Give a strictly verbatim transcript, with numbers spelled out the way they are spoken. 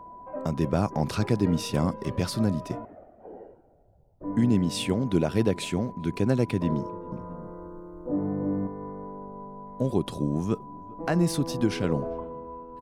Un débat entre académiciens et personnalités. Une émission de la rédaction de Canal Académie. On retrouve Anne Soty de Chalon.